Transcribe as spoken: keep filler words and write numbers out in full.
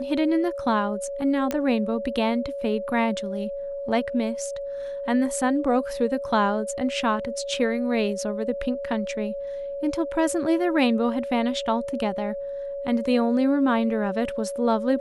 hidden in the clouds, and now the rainbow began to fade gradually, like mist, and the sun broke through the clouds and shot its cheering rays over the pink country, until presently the rainbow had vanished altogether, and the only reminder of it was the lovely